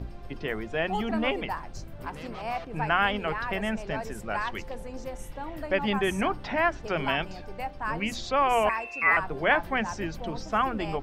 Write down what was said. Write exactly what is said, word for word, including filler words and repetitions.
and you name it. Nine or ten instances last week. But in the New Testament, we saw references to sounding